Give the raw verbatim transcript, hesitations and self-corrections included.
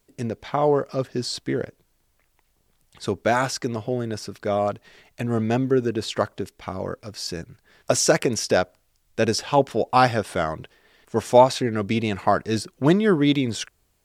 in the power of his Spirit. So bask in the holiness of God and remember the destructive power of sin. A second step that is helpful, I have found, for fostering an obedient heart is when you're reading